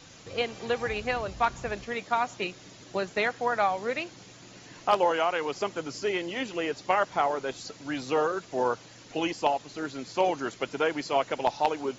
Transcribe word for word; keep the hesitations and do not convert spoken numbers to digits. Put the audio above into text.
in Liberty Hill, and Fox seven Trudy Koski was there for it all. Rudy? Hi, Loriata. It was something to see, and usually it's firepower that's reserved for police officers and soldiers, but today we saw a couple of Hollywood